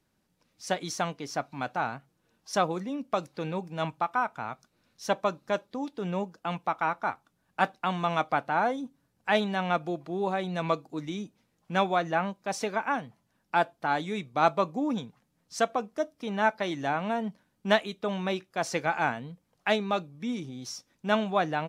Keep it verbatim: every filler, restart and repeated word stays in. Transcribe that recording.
Sa isang kisapmata, sa huling pagtunog ng pakakak, sapagkat tutunog ang pakakak, at ang mga patay ay nangabubuhay na mag-uli na walang kasiraan, at tayo'y babaguhin, sapagkat kinakailangan na itong may kasiraan ay magbihis ng walang